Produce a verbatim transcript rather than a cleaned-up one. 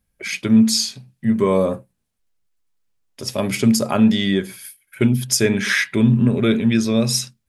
bestimmt über, das waren bestimmt so an die fünfzehn Stunden oder irgendwie sowas.